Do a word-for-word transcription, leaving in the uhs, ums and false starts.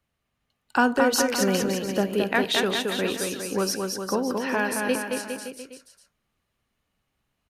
Others claim that the actual phrase was "gold has it."